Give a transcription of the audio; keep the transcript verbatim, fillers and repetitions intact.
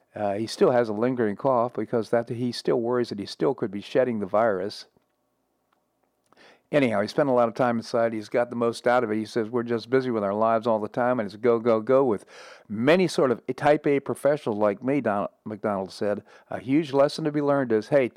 Uh, he still has a lingering cough because that he still worries that he still could be shedding the virus. Anyhow, he spent a lot of time inside. He's got the most out of it. He says, we're just busy with our lives all the time, and it's go, go, go with many sort of type A professionals like me, Donald McDonald said. A huge lesson to be learned is, hey,